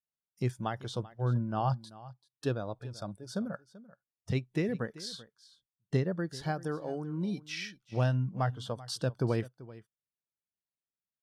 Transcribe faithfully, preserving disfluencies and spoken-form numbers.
if Microsoft, if Microsoft were not, not developing something similar. similar. Take Databricks. Take Databricks. Databricks had their own niche when Microsoft stepped away